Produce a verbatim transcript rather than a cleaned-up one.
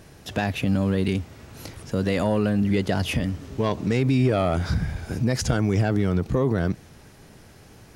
inspection already. So they all learned Yuejia Quan. Well, maybe uh, next time we have you on the program,